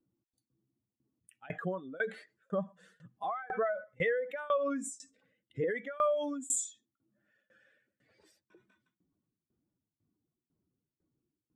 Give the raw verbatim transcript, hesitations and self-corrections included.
I can't look. All right, bro. Here it goes. Here it goes.